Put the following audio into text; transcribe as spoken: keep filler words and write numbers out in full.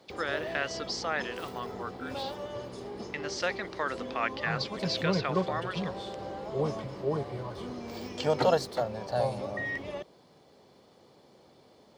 Threat has subsided among workers. In the second part of the podcast, we discuss how farmers are... 기온 떨어졌잖아요, 다행히.